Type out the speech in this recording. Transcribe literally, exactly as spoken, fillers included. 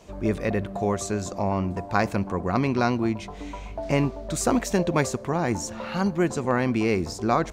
We have added courses on the Python programming language, and to some extent, to my surprise, hundreds of our M B As, large